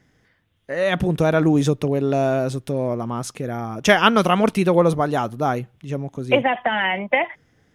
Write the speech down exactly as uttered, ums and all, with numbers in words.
E appunto era lui sotto quel sotto la maschera. Cioè hanno tramortito quello sbagliato, dai, diciamo così. Esattamente.